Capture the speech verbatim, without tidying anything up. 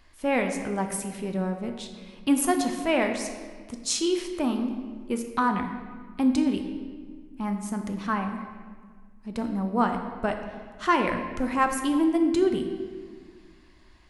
Affairs, Alexei Fyodorovich. In such affairs, the chief thing is honor and duty, and something higher. I don't know what, but higher, perhaps even than duty.